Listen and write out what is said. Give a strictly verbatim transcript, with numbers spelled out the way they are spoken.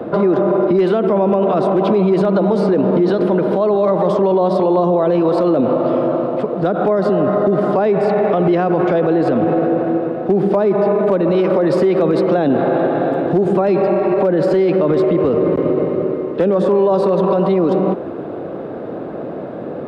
He, he is not from among us, which means he is not a Muslim. He is not from the follower of Rasulullah sallallahu alaihi wasallam. That person who fights on behalf of tribalism, who fight for the for the sake of his clan, who fight for the sake of his people. Then Rasulullah sallallahu alaihi wasallam continues.